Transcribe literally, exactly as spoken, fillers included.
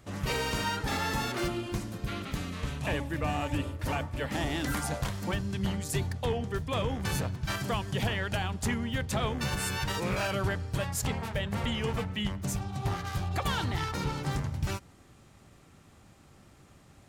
Everybody clap your hands when the music overflows, from your hair down to your toes. Let her rip, let's skip and feel the beat. Come on now!